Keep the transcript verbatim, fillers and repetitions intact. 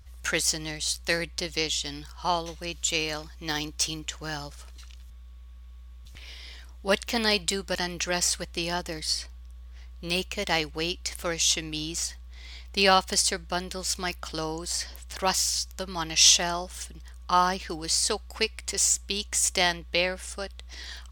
Prisoners, third Division, Holloway Jail, nineteen twelve. What can I do but undress with the others? Naked I wait for a chemise. The officer bundles my clothes, thrusts them on a shelf, and I, who was so quick to speak, stand barefoot,